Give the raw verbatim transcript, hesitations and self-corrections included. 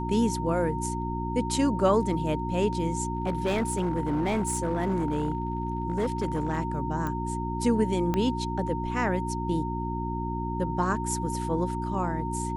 these words, the two golden-haired pages, advancing with immense solemnity, lifted the lacquer box to within reach of the parrot's beak. The box was full of cards.